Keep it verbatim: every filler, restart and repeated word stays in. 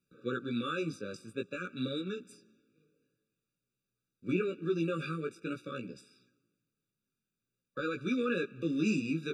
what it reminds us is that that moment, we don't really know how it's going to find us. Right? Like, we want to believe that